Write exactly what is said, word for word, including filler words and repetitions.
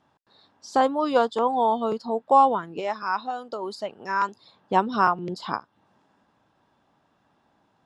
細妹約左我去土瓜灣嘅下鄉道食晏飲下午茶